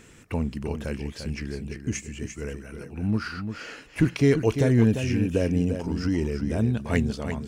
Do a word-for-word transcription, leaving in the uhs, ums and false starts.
Ton gibi otelcilik zincirlerinde üst düzey görevlerde bulunmuş. Türkiye Otel Yöneticiliği Derneği'nin kurucu üyelerinden, aynı zamanda